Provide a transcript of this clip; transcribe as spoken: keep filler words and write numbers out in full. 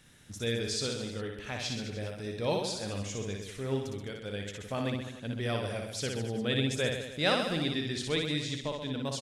They're, they're certainly very passionate about their dogs, and I'm sure they're thrilled to get that extra funding and to be able to have several more meetings there. The other thing you did this week is you popped into Muswellbrook